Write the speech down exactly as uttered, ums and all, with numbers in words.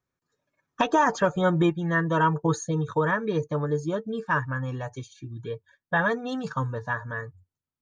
اگه اطرافیان ببینن دارم قصه میخورم به احتمال زیاد میفهمن علتش چی بوده و من نمیخوام بفهمن.